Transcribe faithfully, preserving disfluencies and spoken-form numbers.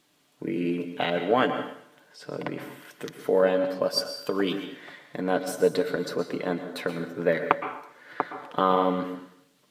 we add one. So it would be four n plus three. And that's the difference with the nth term there. Um,